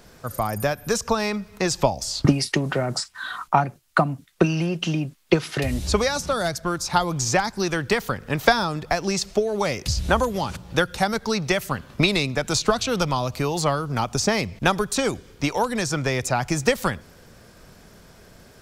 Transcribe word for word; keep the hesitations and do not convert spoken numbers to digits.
clarified that this claim is false. These two drugs are completely different. So we asked our experts how exactly they're different and found at least four ways. Number one, they're chemically different, meaning that the structure of the molecules are not the same. Number two, the organism they attack is different.